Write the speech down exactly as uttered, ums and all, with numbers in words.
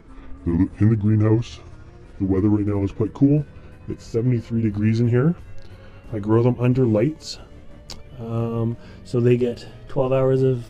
in the greenhouse. The weather right now is quite cool. It's seventy-three degrees in here. I grow them under lights, um, so they get twelve hours of